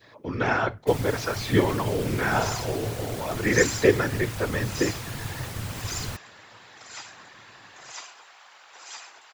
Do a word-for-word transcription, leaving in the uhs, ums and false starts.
una conversación o una o, o abrir el tema directamente.